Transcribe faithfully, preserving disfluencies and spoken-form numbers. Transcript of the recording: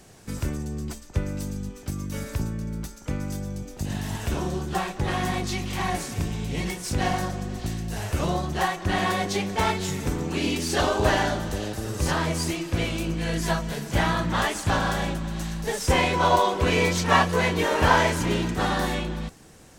That old black magic has me in its spell. That old black magic that you weave so well. Those icy fingers up and down my spine. The same old witchcraft when your eyes meet mine.